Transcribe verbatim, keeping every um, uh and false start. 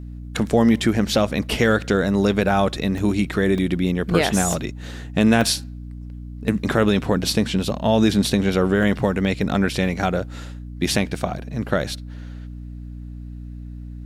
conform you to himself in character and live it out in who he created you to be in your personality. Yes. And that's an incredibly important distinctions. All these distinctions are very important to make in understanding how to be sanctified in Christ.